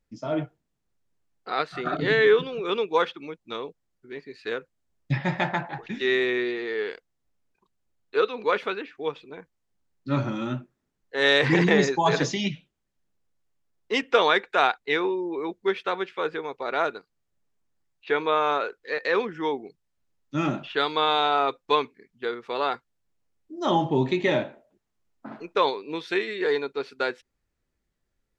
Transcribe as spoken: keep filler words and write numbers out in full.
sabe? Ah, sim. É, eu, não, eu não gosto muito, não, pra ser bem sincero. Porque eu não gosto de fazer esforço, né? Aham. É... Nenhum esporte assim? Então, é que tá. Eu, eu gostava de fazer uma parada. Chama. É, é um jogo. Ah. Chama Pump. Já ouviu falar? Não, pô. O que que é? Então, não sei aí na tua cidade